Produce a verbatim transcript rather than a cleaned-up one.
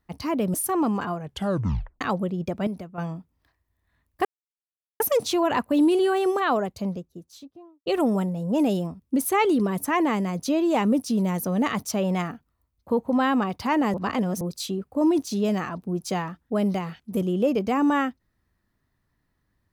da musamman ma'aurata a wuri daban-daban. Kasancewar akwai miliyoyin ma'auratan da ke cikin irin wannan yanayin. Misali, mata na Najeriya, miji na zaune a China, ko kuma mata na zaune a Bauchi ko miji yana Abuja, wanda dalilai da dama